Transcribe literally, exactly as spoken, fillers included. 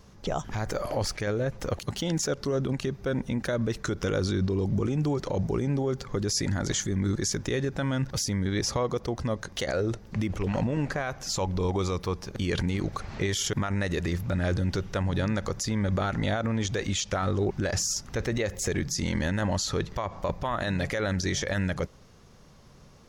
Ja. Hát az kellett, a kényszer tulajdonképpen inkább egy kötelező dologból indult, abból indult, hogy a Színház és Filmművészeti Egyetemen a színművész hallgatóknak kell diplomamunkát, szakdolgozatot írniuk. És már negyed évben eldöntöttem, hogy annak a címe bármi áron is, de istálló lesz. Tehát egy egyszerű címe, nem az, hogy pa, pa, pa, ennek elemzése, ennek a